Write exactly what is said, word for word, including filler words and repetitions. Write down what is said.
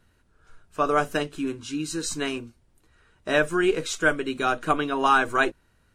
Father, I thank you in Jesus' name. Every extremity, God, coming alive right